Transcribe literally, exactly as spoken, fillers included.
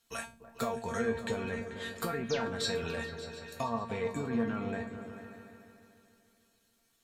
Kauko Röyhkälle, Kari Väänäselle, A V Yrjänälle,